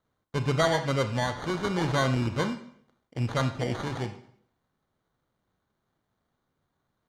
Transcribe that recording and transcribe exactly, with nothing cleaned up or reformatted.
The development of Marxism is uneven. In some cases it